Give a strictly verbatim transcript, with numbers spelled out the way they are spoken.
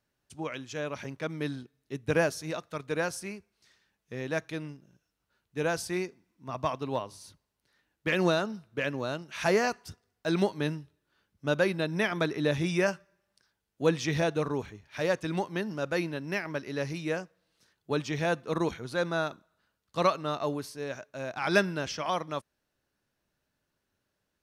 الأسبوع الجاي رح نكمل الدراسة، هي أكتر دراسة لكن دراسة مع بعض الوعظ بعنوان بعنوان حياة المؤمن ما بين النعمة الإلهية والجهاد الروحي. حياة المؤمن ما بين النعمة الإلهية والجهاد الروحي. وزي ما قرأنا أو أعلنا شعارنا